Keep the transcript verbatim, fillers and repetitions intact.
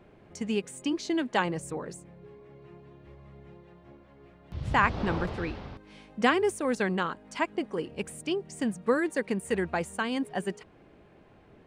to the extinction of dinosaurs. Fact number three. Dinosaurs are not technically extinct since birds are considered by science as a